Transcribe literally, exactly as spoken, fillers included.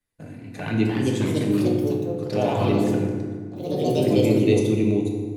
يعني كان عندي كان بلاي عندك ستيشن اتنين، مختلف كنت كنت بلعب عليه مثلا جميل جدا. فيديو جيم بلاي ستوري مود.